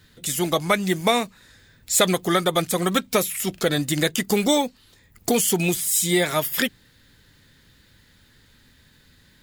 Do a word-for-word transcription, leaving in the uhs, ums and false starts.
Kizunga manima samna kulanda bantang na beta suka na ndinga ki Congo konso musiera Afrique